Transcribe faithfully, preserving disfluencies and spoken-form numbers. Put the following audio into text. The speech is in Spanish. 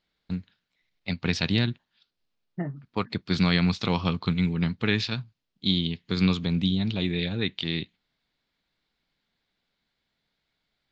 empresarial, porque pues no habíamos trabajado con ninguna empresa y pues nos vendían la idea de que